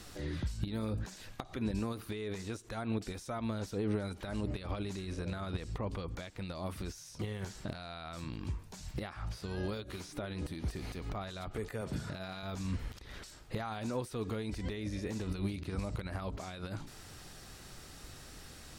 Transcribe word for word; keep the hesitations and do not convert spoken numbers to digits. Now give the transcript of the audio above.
You know, up in the north there, they're just done with their summer, so everyone's done with their holidays, and now they're proper back in the office. Yeah. Um, yeah, so work is starting to, to, to pile up. Pick up. Um, yeah, and also going to Daisy's end of the week is not going to help either.